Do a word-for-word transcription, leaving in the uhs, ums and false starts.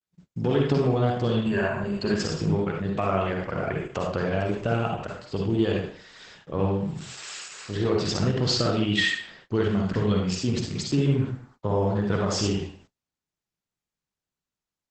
Boli tomu naklonení a niektorí sa s tým vôbec nepárali a povedali, toto je realita a tak to bude. V živote sa nepostavíš, budeš mať problémy s tým, s tým, s tým. O, netreba si